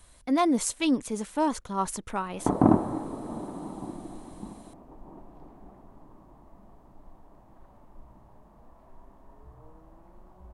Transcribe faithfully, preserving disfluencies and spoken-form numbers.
And then the Sphinx is a first-class surprise.